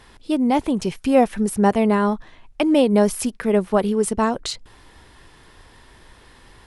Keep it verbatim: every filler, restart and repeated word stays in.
He had nothing to fear from his mother now, and made no secret of what he was about.